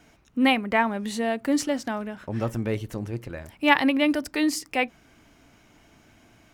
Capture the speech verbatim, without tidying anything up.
Nee, maar daarom hebben ze kunstles nodig. Om dat een beetje te ontwikkelen. Ja, en ik denk dat kunst... Kijk,